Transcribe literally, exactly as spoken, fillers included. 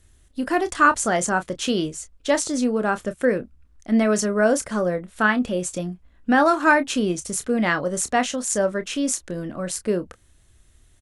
You cut a top slice off the cheese, just as you would off the fruit, and there was a rose-colored, fine-tasting, mellow hard cheese to spoon out with a special silver cheese spoon or scoop.